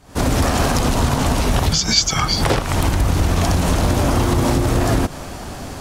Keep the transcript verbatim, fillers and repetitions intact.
Was ist das?